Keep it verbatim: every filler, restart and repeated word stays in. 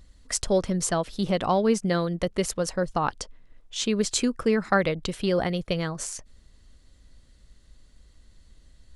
Max told himself he had always known that this was her thought. She was too clear-hearted to feel anything else.